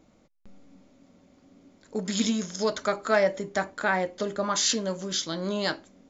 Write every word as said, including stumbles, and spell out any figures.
убери вот какая ты такая только машина вышла нет